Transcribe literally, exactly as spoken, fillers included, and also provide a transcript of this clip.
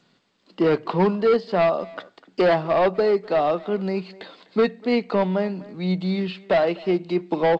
Der Kunde sagt, er habe gar nicht mitbekommen, wie die Speiche gebrochen